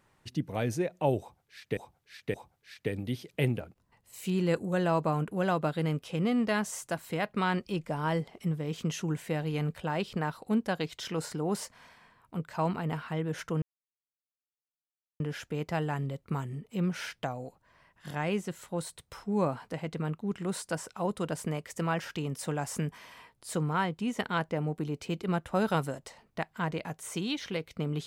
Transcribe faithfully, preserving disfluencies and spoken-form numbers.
die Preise auch ständig ändern. Viele Urlauber und Urlauberinnen kennen das. Da fährt man, egal in welchen Schulferien, gleich nach Unterrichtsschluss los und kaum eine halbe Stunde später landet man im Stau. Reisefrust pur, da hätte man gut Lust, das Auto das nächste Mal stehen zu lassen. Zumal diese Art der Mobilität immer teurer wird. Der A D A C schlägt nämlich